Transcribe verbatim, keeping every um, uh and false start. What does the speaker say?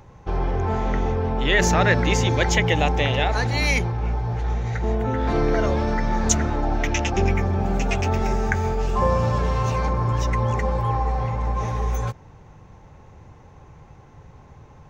ये सारे देसी बच्चे कहलाते हैं यार। जी